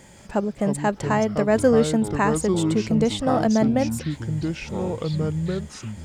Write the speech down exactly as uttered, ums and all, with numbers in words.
Republicans have tied the resolution's passage to conditional amendments